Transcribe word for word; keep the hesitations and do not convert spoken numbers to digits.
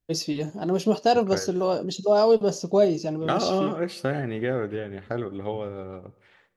كويس فيها. انا مش محترف بس كويس. اللي هو مش اللي هو قوي، بس كويس يعني، اه بمشي اه فيها. قشطة يعني، جامد يعني، حلو اللي هو